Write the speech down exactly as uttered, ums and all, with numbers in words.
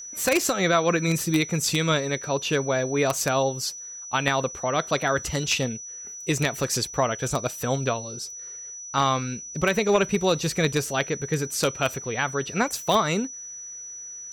say something about what it means to be a consumer in a culture where we ourselves are now the product. Like, our attention is Netflix's product. It's not the film dollars. Um, but I think a lot of people are just going to dislike it because it's so perfectly average, and that's fine.